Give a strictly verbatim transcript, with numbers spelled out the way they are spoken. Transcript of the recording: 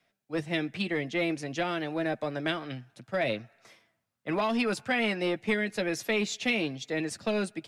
with him Peter and James and John and went up on the mountain to pray. And while he was praying, the appearance of his face changed, and his clothes became